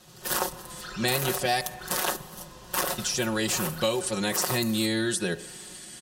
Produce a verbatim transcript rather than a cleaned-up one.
manufacture each generation of boat for the next ten years. They're